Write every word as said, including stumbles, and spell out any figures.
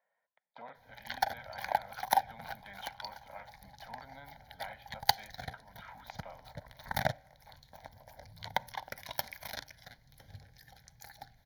Dort erhielt er eine Ausbildung in den Sportarten Turnen, Leichtathletik und Fußball.